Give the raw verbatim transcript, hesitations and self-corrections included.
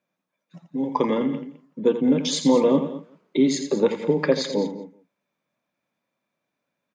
More common, but much smaller, is the faux cassereau.